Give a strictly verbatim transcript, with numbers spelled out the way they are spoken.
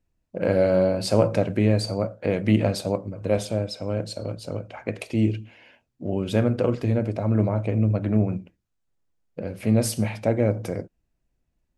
آه، سواء تربية، سواء آه، بيئة، سواء مدرسة، سواء سواء سواء حاجات كتير. وزي ما انت قلت هنا بيتعاملوا معاه كأنه مجنون. آه، في ناس محتاجة